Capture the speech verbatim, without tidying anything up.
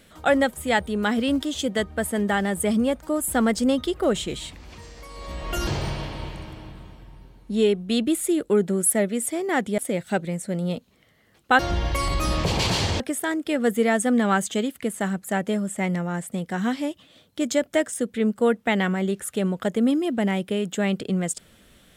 और नफ्सियाती माहिरीन की शिद्दत पसंदाना ज़हनियत को समझने की कोशिश। ये बीबीसी उर्दू सर्विस है। नादिया से खबरें सुनिए। पाकिस्तान के वज़ीर-ए-आज़म नवाज शरीफ के साहबजादे हुसैन नवाज ने कहा है कि जब तक सुप्रीम कोर्ट पनामा लीक्स के मुकदमे में बनाए गए ज्वाइंट इन्वेस्ट